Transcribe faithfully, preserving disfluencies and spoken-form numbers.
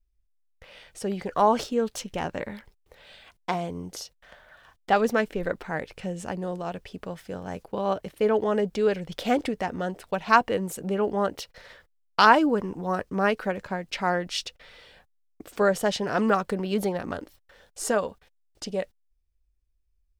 So you can all heal together. And that was my favorite part, because I know a lot of people feel like, well, if they don't want to do it or they can't do it that month, what happens? They don't want, I wouldn't want my credit card charged for a session I'm not going to be using that month. So to get